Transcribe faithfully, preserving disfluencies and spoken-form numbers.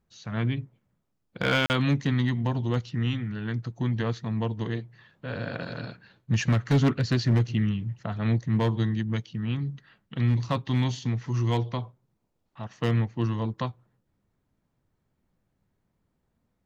السنة دي. آه، ممكن نجيب برضه باك يمين، لأن أنت كوندي أصلا برضه إيه، آه، مش مركزه الأساسي باك يمين، فإحنا ممكن برضه نجيب باك يمين. إن خط النص مفهوش غلطة، حرفيا مفهوش غلطة.